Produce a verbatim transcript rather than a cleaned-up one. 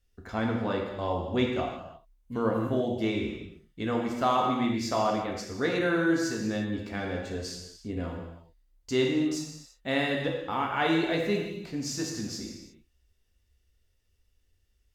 kind of like a wake up for mm-hmm. a full game. You know, we thought we maybe saw it against the Raiders, and then you kind of just, you know, didn't. And I, I think consistency.